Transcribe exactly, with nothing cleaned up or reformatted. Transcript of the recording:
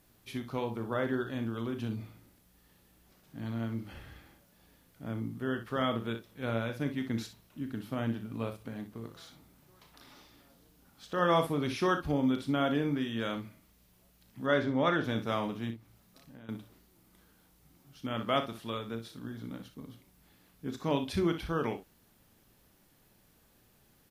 issue called The Writer and Religion, and I'm I'm very proud of it. Uh, I think you can you can find it at Left Bank Books. Start off with a short poem that's not in the um, Rising Waters anthology, and it's not about the flood. That's the reason, I suppose. It's called To a Turtle.